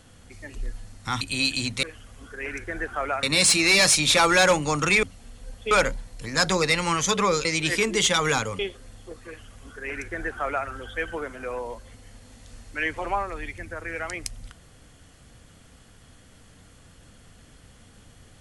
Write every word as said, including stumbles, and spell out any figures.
Ah, y, y te, entre dirigentes hablaron. ¿Tenés idea si ya hablaron con River? Sí. El dato que tenemos nosotros, de dirigentes ya hablaron. Sí, sí, sí. Entre dirigentes hablaron, lo sé porque me lo, me lo informaron los dirigentes de River a mí.